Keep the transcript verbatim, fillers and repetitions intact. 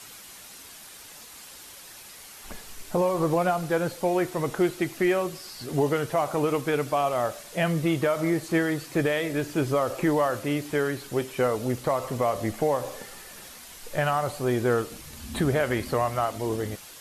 Hello everyone, I'm Dennis Foley from Acoustic Fields. We're going to talk a little bit about our M D W series today. This is our Q R D series, which uh, we've talked about before. And honestly, they're too heavy, so I'm not moving it.